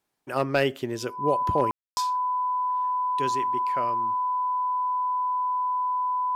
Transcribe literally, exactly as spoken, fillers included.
I'm making is, at what point does it become